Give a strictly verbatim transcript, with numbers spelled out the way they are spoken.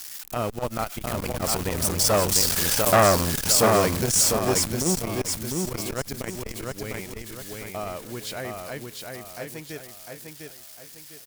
Uh, while not becoming uh, household names themselves. themselves. Um, so um, like this, so this, like this movie, this movie was directed by David Wayne, uh, which I, I, which I, I think that, I think that, I think that.